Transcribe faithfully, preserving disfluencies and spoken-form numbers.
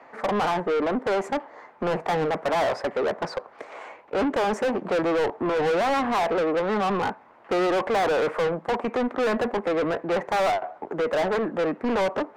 formadas de la empresa no están en la parada, o sea que ya pasó. Entonces yo digo, me voy a bajar, le digo a mi mamá, pero claro, fue un poquito imprudente porque yo, me, yo estaba detrás del, del piloto